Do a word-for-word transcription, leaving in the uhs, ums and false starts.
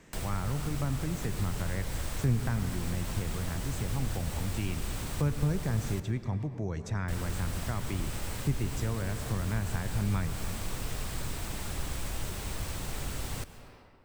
ว่าโรงพยาบาล Princess Margaret ซึ่งตั้งอยู่ในเขตบริหารพิเศษฮ่องกงของจีนเปิดเผยการเสียชีวิตของผู้ป่วยชายวัยสามสิบเก้าปีที่ติดเชื้อไวรัสโคโรนาสายพันธุ์ใหม่